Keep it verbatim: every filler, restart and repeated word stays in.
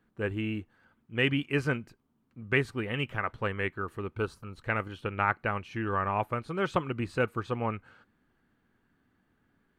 that he maybe isn't basically any kind of playmaker for the Pistons, kind of just a knockdown shooter on offense. And there's something to be said for someone